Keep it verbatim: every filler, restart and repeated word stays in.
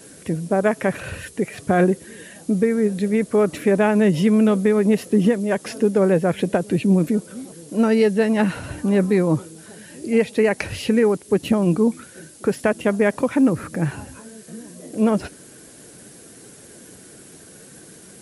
W tych barakach, w tych spali były drzwi pootwierane, zimno było, nie z ziemi jak w stodole, zawsze tatuś mówił. No jedzenia nie było. I jeszcze jak szli od pociągu, stacja była kochanówka. No